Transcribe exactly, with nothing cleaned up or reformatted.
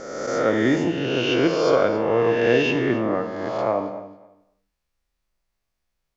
Erwiesen ist ein europäischer Inhalt.